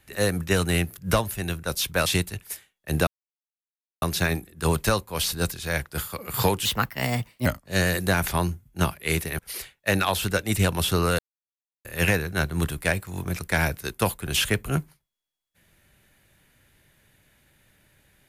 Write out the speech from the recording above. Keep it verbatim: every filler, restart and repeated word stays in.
uh, deelneemt, dan vinden we dat ze bij zitten. En dan, dan zijn de hotelkosten, dat is eigenlijk de gro- grote smak uh, ja. uh, daarvan. Nou, eten. En als we dat niet helemaal zullen redden, nou, dan moeten we kijken hoe we met elkaar het uh, toch kunnen schipperen.